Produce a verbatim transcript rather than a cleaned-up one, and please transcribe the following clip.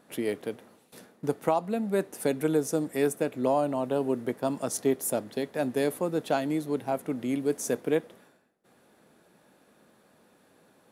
created. The problem with federalism is that law and order would become a state subject, and therefore the Chinese would have to deal with separate